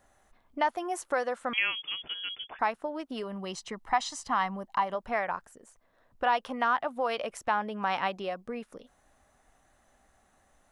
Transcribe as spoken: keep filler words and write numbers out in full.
Nothing is further from trifle with you and waste your precious time with idle paradoxes, but I cannot avoid expounding my idea briefly.